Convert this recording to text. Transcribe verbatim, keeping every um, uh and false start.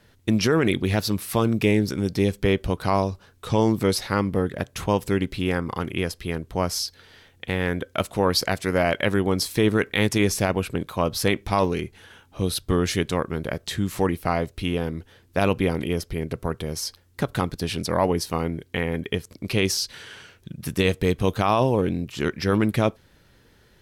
In Germany, we have some fun games in the D F B Pokal, Köln versus Hamburg at twelve thirty p.m. on E S P N plus. And, of course, after that, everyone's favorite anti-establishment club, Saint Pauli, hosts Borussia Dortmund at two forty-five p.m. That'll be on E S P N Deportes. Cup competitions are always fun, and if in case the D F B Pokal or in G- German Cup,